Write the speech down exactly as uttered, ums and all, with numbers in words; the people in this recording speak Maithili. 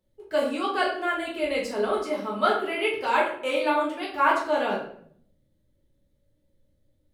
कहियो कल्पना नहि केने छलहुँ जे हमर क्रेडिट कार्ड एहि लाउंजमे काज करत।